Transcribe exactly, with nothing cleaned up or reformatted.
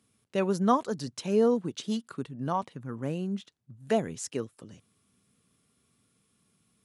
There was not a detail which he could not have arranged very skilfully.